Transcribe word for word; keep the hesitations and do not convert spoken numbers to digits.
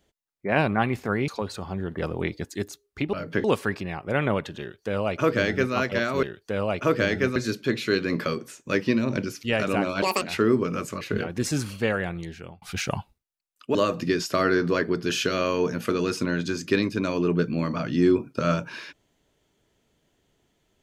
Yeah, ninety-three, close to one hundred the other week. It's it's people, people are freaking out. They don't know what to do. They're like, okay, because like I always, they're like, okay, because I just picture it in coats, like you know, I just yeah, I exactly. don't know, it's not yeah. true, but that's not true. No, this is very unusual for sure. Would love to get started like with the show, and for the listeners, just getting to know a little bit more about you. The